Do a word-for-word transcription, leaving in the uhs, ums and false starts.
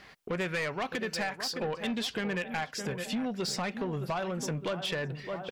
Whether they are rocket attacks or indiscriminate acts that fuel the cycle of violence and bloodshed that